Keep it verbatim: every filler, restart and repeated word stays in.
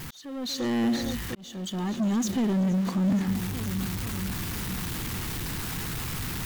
چه باشه به شجاعت نیاز پیدا نمی‌کنه.